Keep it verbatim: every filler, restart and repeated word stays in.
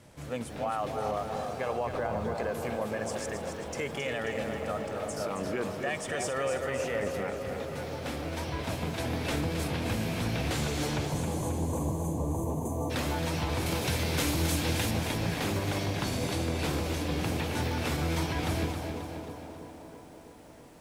Thing's wild. We'll, uh, we've got to walk around and look at it a few more minutes just to take in everything we've done to it. So, sounds good. Thanks, Chris. I really appreciate it. Thanks, man.